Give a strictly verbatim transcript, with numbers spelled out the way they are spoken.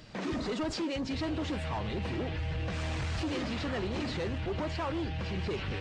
谁说七年级生都是草莓族？七年级生的林依晨活泼俏丽，亲切可